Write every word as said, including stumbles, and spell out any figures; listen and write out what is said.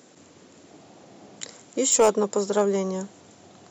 еще одно поздравление